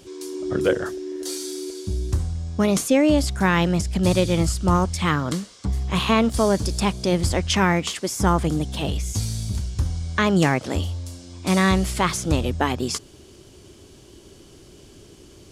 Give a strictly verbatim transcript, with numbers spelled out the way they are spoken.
are there. When a serious crime is committed in a small town, a handful of detectives are charged with solving the case. I'm Yardley, and I'm fascinated by these